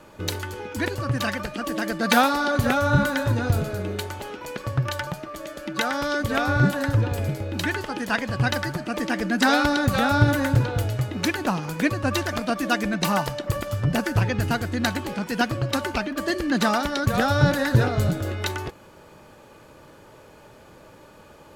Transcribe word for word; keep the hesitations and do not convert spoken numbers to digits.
जा जा